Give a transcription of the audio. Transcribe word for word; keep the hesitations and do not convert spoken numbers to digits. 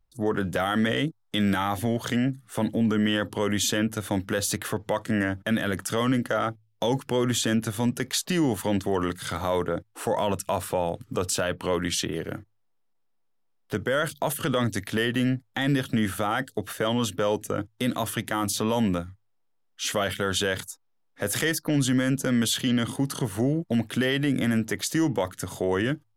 worden daarmee, in navolging van onder meer producenten van plastic verpakkingen en elektronica, ook producenten van textiel verantwoordelijk gehouden voor al het afval dat zij produceren. De berg afgedankte kleding eindigt nu vaak op vuilnisbelten in Afrikaanse landen. Schweigler zegt: het geeft consumenten misschien een goed gevoel om kleding in een textielbak te gooien,